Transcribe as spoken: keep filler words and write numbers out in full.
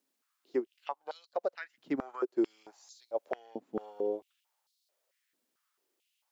he would come down. A couple of times he came over to Singapore for